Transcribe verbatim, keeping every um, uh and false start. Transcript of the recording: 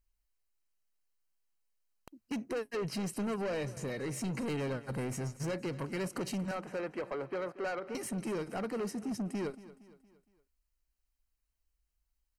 El chiste no puede ser, es increíble lo que dices. O sea que porque eres cochino te sale piojo. Los piojos, claro, tiene sentido. Ahora que lo dices, tiene sentido.